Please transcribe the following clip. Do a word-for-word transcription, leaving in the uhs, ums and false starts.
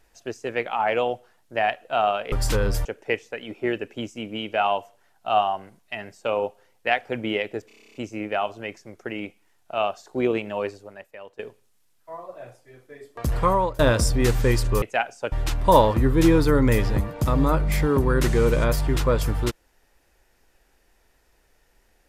specific idle that uh, it says such a pitch that you hear the P C V valve, um, and so that could be it, because P C V valves make some pretty uh, squealy noises when they fail to. Carl S via Facebook. Carl S via Facebook. It's at such. Paul, your videos are amazing. I'm not sure where to go to ask you a question for this.